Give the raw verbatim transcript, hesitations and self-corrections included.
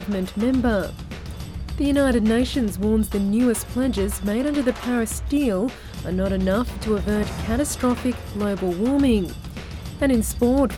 government member. The United Nations warns the newest pledges made under the Paris deal are not enough to avert catastrophic global warming. And in sport,